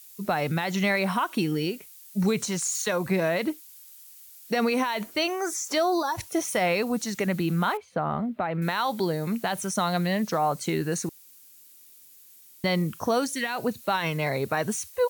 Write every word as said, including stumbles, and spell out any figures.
by Imaginary Hockey League, which is so good. Then we had Things Still Left to Say, which is going to be my song by Mal Bloom. That's the song I'm going to draw to this week. Then closed it out with Binary by the Spook